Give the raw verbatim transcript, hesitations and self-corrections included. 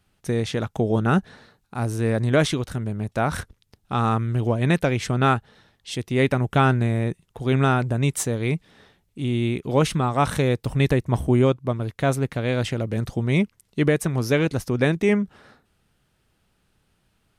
של הקורונה, אז אני לא אשאיר אתכם במתח. המרואיינת הראשונה שתהיה איתנו כאן, קוראים לה דנית סרי, היא ראש מערך תוכנית ההתמחויות במרכז לקריירה של הבינתחומי. היא בעצם עוזרת לסטודנטים